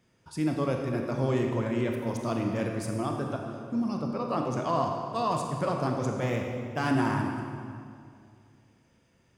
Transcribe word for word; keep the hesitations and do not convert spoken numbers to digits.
Siinä todettiin, että H J K ja I F K Stadin derbissä. Mä ajattelin, että jumalauta, pelataanko se A taas ja pelataanko se B tänään?